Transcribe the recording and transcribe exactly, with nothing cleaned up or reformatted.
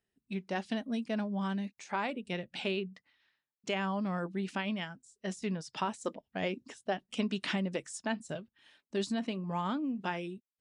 you're definitely going to want to try to get it paid down or refinance as soon as possible, right? Because that can be kind of expensive. There's nothing wrong by